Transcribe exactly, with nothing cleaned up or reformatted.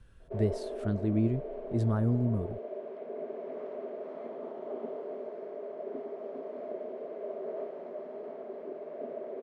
This, friendly reader, is my only motive.